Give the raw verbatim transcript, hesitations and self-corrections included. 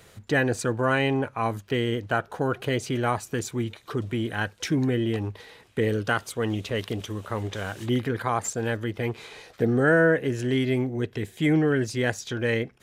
Denis O'Brien of the that court case he lost this week could be at two million bail. That's when you take into account uh, legal costs and everything. The Mayor is leading with the funerals yesterday.